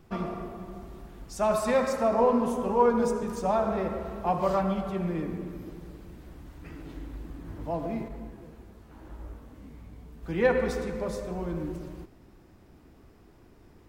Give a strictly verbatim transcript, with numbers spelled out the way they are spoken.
Со всех сторон устроены специальные оборонительные валы. Крепости построены.